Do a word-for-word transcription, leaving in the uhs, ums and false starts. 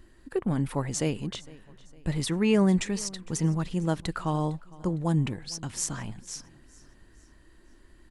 a good one for his age, but his real interest was in what he loved to call the wonders of science.